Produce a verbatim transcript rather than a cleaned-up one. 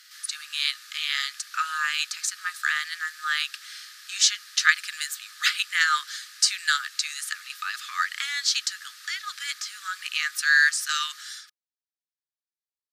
doing it, and I texted my friend, and I'm like, you should try to convince me right now to not do the seventy-five hard. And she took a little bit too long to answer, so